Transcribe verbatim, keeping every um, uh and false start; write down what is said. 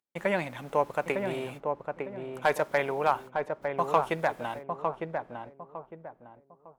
นี่ก็ยังเห็นทำตัวปกติดีตัวปกติดีใครจะไปรู้ล่ะใครจะไปรู้ว่าเขาคิดแบบนั้นว่าเขาคิดแบบนั้นว่าเขาคิดแบบนั้นว่าเขา